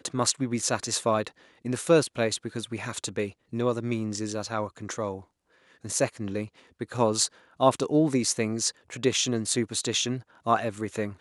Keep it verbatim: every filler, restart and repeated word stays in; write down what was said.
must we be satisfied, in the first place because we have to be, no other means is at our control, and secondly because, after all these things, tradition and superstition are everything.